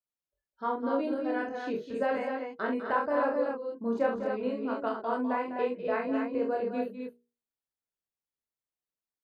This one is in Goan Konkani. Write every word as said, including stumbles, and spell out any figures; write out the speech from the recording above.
हांव नवीन घरांत शिफ्ट जालें आनी ताका लागून म्हज्या भयणीन म्हाका ऑनलायन एक डायनिंग टेबल गिफ्ट